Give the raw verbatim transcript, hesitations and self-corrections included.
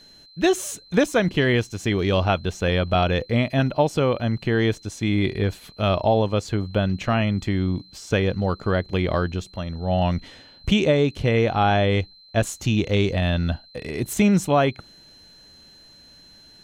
This, this I'm curious to see what you'll have to say about it. And, and also, I'm curious to see if uh, all of us who've been trying to say it more correctly are just plain wrong. P A K I S T A N. It seems like